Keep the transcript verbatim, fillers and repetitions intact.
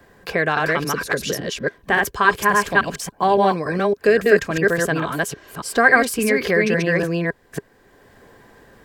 care dot com subscription. That's podcast twenty, all one word. Good for twenty percent off. Start your senior care journey with Leaner.